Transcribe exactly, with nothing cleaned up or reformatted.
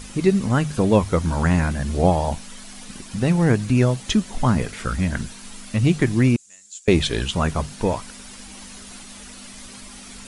He didn't like the look of Moran and Wall. They were a deal too quiet for him, and he could read men's faces like a book.